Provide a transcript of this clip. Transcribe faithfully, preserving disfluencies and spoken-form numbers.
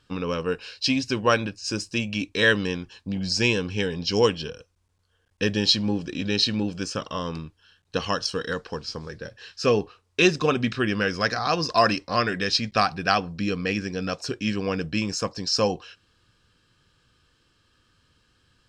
or whatever. She used to run the Tuskegee Airmen Museum here in Georgia, and then she moved. And then she moved this to um the Hartsfield Airport or something like that. So it's going to be pretty amazing. Like, I was already honored that she thought that I would be amazing enough to even want to be in something so